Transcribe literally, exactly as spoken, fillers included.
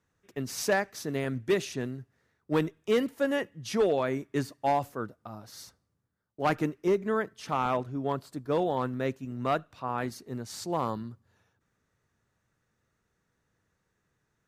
and sex and ambition when infinite joy is offered us, like an ignorant child who wants to go on making mud pies in a slum